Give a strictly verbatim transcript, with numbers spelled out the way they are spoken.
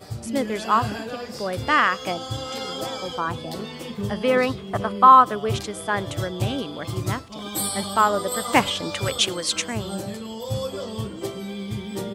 Smithers often kicked the boy back and did well by him, averring that the father wished his son to remain where he left him and follow the profession to which he was trained.